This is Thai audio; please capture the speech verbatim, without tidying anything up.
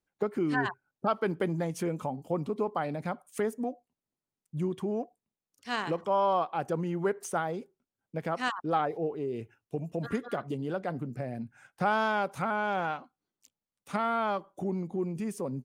ก็คือถ้าเป็นเป็นในเชิงของคนทั่วๆไปนะครับ Facebook YouTube แล้วก็อาจจะมีเว็บไซต์นะครับ ไลน์ โอ เอ ผมผมพลิกกลับอย่างนี้แล้วกันคุณแพนถ้าถ้าถ้าคุณคุณที่สน